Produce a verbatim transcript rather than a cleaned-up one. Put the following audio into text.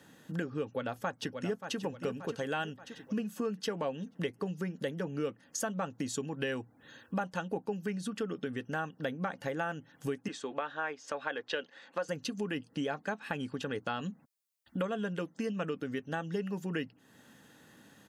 Được hưởng quả đá phạt trực tiếp trước vòng cấm của Thái Lan, Minh Phương treo bóng để Công Vinh đánh đầu ngược, san bằng tỷ số một đều. Bàn thắng của Công Vinh giúp cho đội tuyển Việt Nam đánh bại Thái Lan với tỷ số ba hai sau hai lượt trận và giành chức vô địch kỳ a ép ép Cup hai nghìn không trăm lẻ tám. Đó là lần đầu tiên mà đội tuyển Việt Nam lên ngôi vô địch.